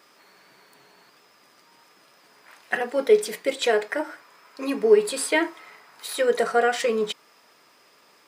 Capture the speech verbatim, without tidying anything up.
Работайте в перчатках, не бойтесь. Все это хорошенечко